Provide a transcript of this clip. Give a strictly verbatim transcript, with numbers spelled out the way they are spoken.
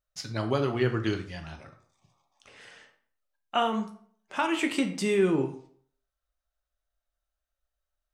I said, now, whether we ever do it again, I don't know. Um, how did your kid do